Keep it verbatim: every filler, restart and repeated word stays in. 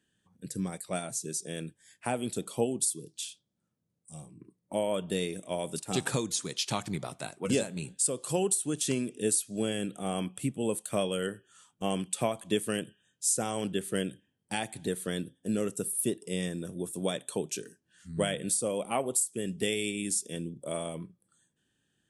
into my classes and having to code switch um, all day, all the time. To code switch. Talk to me about that. What does yeah. that mean? So code switching is when um, people of color um, talk different, sound different, act different in order to fit in with the white culture. Mm-hmm. Right. And so I would spend days and um,